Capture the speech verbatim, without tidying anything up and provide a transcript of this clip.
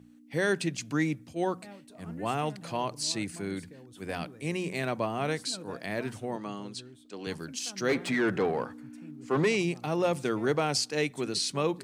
heritage breed pork, and wild-caught seafood without any antibiotics or added hormones, delivered straight to your door. For me, I love their ribeye steak with a smoke